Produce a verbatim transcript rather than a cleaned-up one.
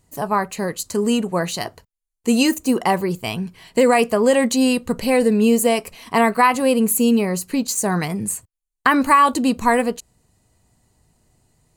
of our church to lead worship. The youth do everything. They write the liturgy, prepare the music, and our graduating seniors preach sermons. I'm proud to be part of a